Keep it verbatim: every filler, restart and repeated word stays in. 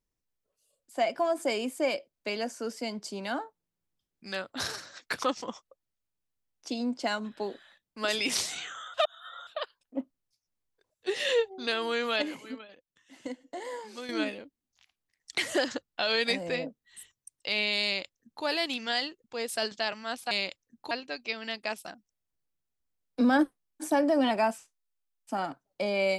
¿Sabes cómo se dice pelo sucio en chino? No. ¿Cómo? Chin champú. Malísimo. No, muy malo, muy malo. Muy malo. A ver, este. Eh, Eh, ¿cuál animal puede saltar más eh, alto que una casa? Más alto que una casa. Eh,